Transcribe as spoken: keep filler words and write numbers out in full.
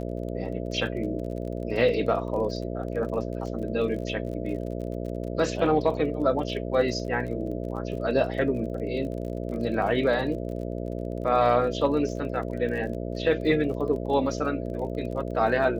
يعني بشكل نهائي بقى خلاص، يبقى كده خلاص اتحسم الدوري بشكل كبير. بس فانا متوقع انه يبقى ماتش كويس يعني، وهنشوف اداء حلو من الفريقين من اللعيبه يعني، فان شاء الله نستمتع كلنا يعني. شايف ايه من نقاط القوه مثلا اللي ممكن تحط عليها